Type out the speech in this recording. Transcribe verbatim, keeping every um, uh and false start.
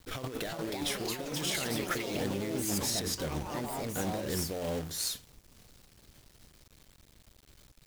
public outreach. We're just trying to create a new system that involves